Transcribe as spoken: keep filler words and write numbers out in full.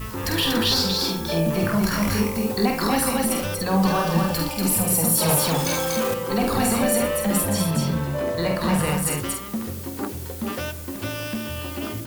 Toujours chic et décontracté. La Croisette, l'endroit de toutes les sensations. La Croisette, un style. La Croisette.